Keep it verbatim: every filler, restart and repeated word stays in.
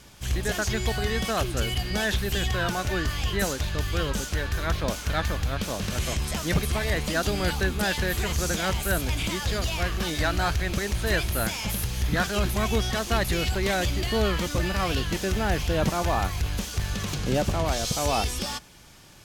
Тебе так легко прилетаться. Знаешь ли ты, что я могу сделать, чтобы было бы тебе хорошо? Хорошо, хорошо, хорошо. Не притворяйся, я думаю, что ты знаешь, что я чертова драгоценность. И черт возьми, я нахрен принцесса. Я могу сказать, что я тебе тоже понравлюсь, и ты знаешь, что я права. Я права, я права.